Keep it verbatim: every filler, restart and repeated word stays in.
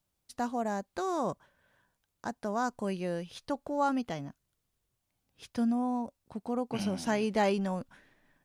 したホラーと、あとはこういう人コアみたいな、人の心こそ最大の